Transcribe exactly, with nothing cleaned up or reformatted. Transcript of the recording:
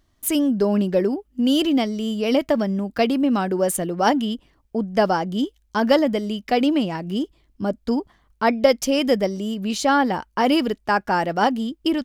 Crossing ದೋಣಿಗಳು ನೀರಿನಲ್ಲಿ ಎಳೆತವನ್ನು ಕಡಿಮೆ ಮಾಡುವ ಸಲುವಾಗಿ ಉದ್ದವಾಗಿ, ಅಗಲದಲ್ಲಿ ಕಡಿಮೆಯಾಗಿ ಮತ್ತು ಅಡ್ಡ ಛೇದದಲ್ಲಿ ವಿಶಾಲ ಅರೆ-ವೃತ್ತಾಕಾರವಾಗಿ ಇರುತ್ತವೆ.